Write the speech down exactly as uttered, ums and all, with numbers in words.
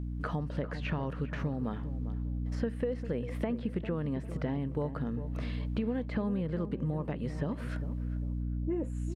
complex childhood trauma. So firstly, thank you for joining us today and welcome. Do you want to tell me a little bit more about yourself? Yes,